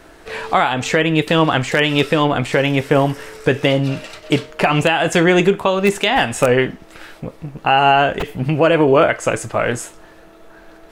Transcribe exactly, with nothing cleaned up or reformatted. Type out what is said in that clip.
all right, I'm shredding your film, I'm shredding your film, I'm shredding your film, but then it comes out it's a really good quality scan. So uh, if, whatever works, I suppose.